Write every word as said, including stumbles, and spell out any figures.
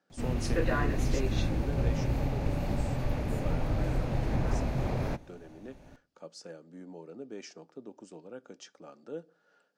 Son dönemini kapsayan büyüme oranı beş nokta dokuz olarak açıklandı.